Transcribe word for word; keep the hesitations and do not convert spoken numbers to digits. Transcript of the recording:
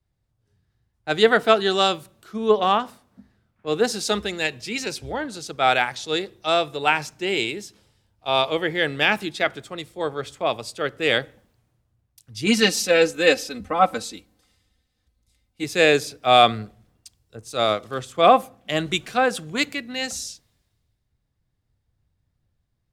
Have you ever felt your love cool off? Well, this is something that Jesus warns us about, actually, of the last days. Uh, over here in Matthew chapter twenty-four, verse twelve. Let's start there. Jesus says this in prophecy. He says, um, that's uh, verse twelve, and because wickedness